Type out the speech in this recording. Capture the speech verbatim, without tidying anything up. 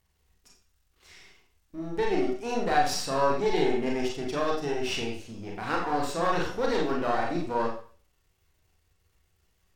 ببینید این در سایر نوشتجات شیخیه و هم آثار خود ملا علی